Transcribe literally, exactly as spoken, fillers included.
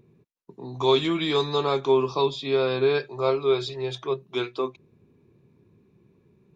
Goiuri-Ondonako ur-jauzia ere galdu ezinezko geltokia da.